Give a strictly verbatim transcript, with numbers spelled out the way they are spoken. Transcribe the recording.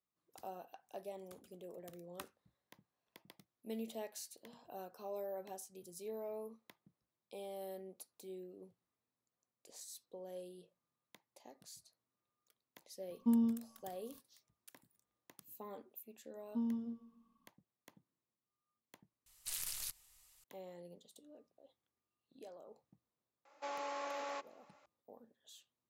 Uh, again, you can do it whatever you want. Menu text, uh, color opacity to zero, and do display text. Say play. Font Futura. And you can just do like a yellow, yellow, orange.